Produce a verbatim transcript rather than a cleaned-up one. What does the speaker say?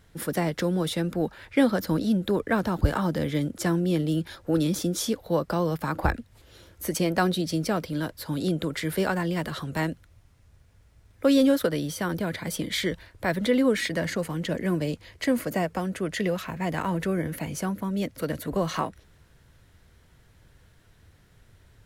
政府在周末宣布，任何从印度绕道回澳的人将面临五年刑期或高额罚款。此前，当局已经叫停了从印度直飞澳大利亚的航班。洛伊研究所的一项调查显示， 百分之六十 的受访者认为政府在帮助滞留海外的澳洲人返乡方面做得足够好。